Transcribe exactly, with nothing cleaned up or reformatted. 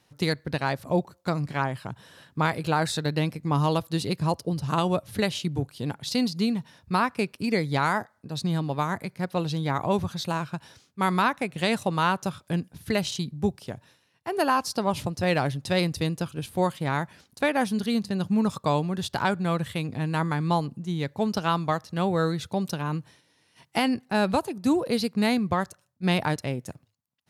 bedrijf ook kan krijgen. Maar ik luisterde denk ik maar half, dus ik had onthouden flashyboekje. Nou, sindsdien maak ik ieder jaar, dat is niet helemaal waar, ik heb wel eens een jaar overgeslagen, maar maak ik regelmatig een flashyboekje. En de laatste was van tweeduizend tweeëntwintig, dus vorig jaar. tweeduizend drieëntwintig moet nog komen, dus de uitnodiging naar mijn man, die komt eraan, Bart, no worries, komt eraan. En uh, wat ik doe, is ik neem Bart mee uit eten.